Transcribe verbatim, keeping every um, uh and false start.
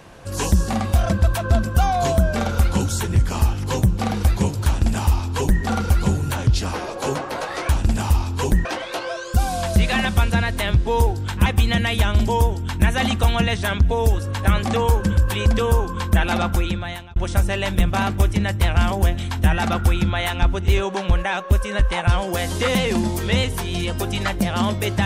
Go Senegal, go, go Ghana, go, go Niger, go Ghana, go. Sigana panzana tempo, abina na yango, nazali Congolais j'impose, tanto, plito, talaba koi mayanga po chancele memba koti na terrain ouais, talaba koi mayanga po teo bongonda koti na terrain ouais, teo Messi koti na terrain beta.